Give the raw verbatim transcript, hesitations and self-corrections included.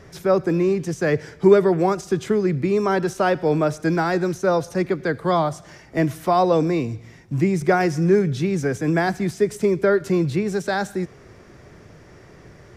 felt the need to say, whoever wants to truly be my disciple must deny themselves, take up their cross, and follow me. These guys knew Jesus. In Matthew sixteen thirteen, Jesus asked these